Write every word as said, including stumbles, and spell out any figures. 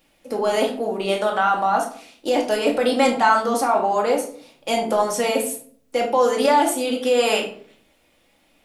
Estuve descubriendo nada más y estoy experimentando sabores. Entonces, te podría decir que